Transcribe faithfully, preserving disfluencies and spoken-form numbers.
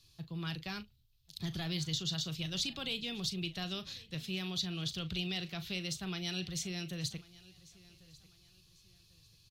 la comarca a través de sus asociados. Y por ello hemos invitado, decíamos, a nuestro primer café de esta mañana, el presidente de este